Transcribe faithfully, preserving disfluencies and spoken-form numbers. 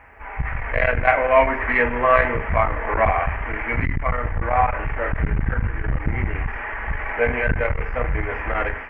And that will always be in line with Bhagavad. Because if you leave Bhagavad and start to interpret your own meanings, then you end up with something that's not